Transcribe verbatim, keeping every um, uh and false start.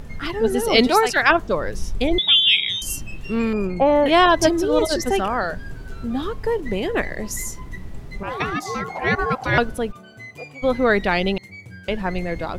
I don't was know. Was this indoors like, or outdoors? Indoors. Mm. And yeah, that's a little bit bizarre. Like, not good manners. Dogs, like people who are dining and having their dog